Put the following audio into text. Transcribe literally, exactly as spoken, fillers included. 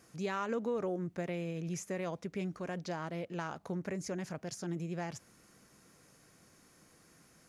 dialogo, rompere gli stereotipi e incoraggiare la comprensione fra persone di diverse